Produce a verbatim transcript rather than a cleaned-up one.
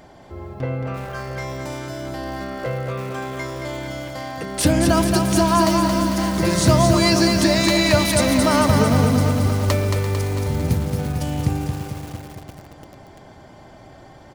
Turn off the tide, there's always a day of tomorrow.